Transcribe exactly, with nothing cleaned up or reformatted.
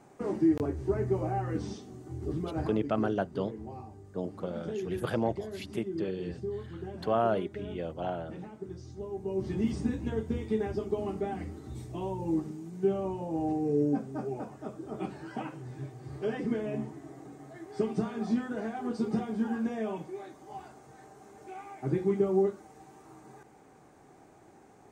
Je connais pas mal là-dedans, donc euh, je voulais vraiment profiter de toi et puis euh, voilà. Hey man, sometimes you're the hammer, sometimes you're the nail. I think we know what.